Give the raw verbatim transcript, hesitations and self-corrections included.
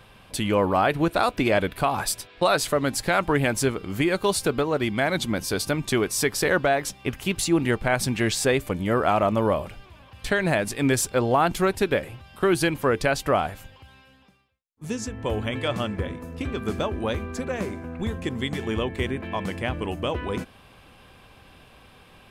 to your ride without the added cost. Plus, from its comprehensive vehicle stability management system to its six airbags, it keeps you and your passengers safe when you're out on the road. Turn heads in this Elantra today. Cruise in for a test drive. Visit Pohanka Hyundai, King of the Beltway, today. We're conveniently located on the Capital Beltway.